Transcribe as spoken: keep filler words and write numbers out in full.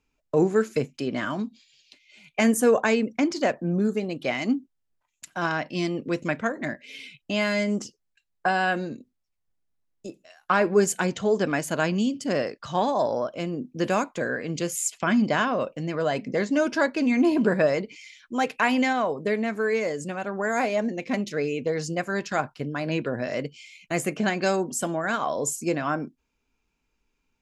over fifty now. And so I ended up moving again uh, in with my partner. And um, I was, I told him, I said, I need to call and the doctor and just find out. And they were like, there's no truck in your neighborhood. I'm like, I know, there never is. No matter where I am in the country, there's never a truck in my neighborhood. And I said, can I go somewhere else? You know, I'm,